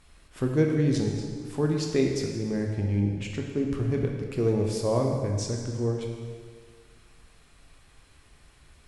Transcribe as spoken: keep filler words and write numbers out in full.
For good reasons, forty states of the American Union strictly prohibit the killing of Song and insectivores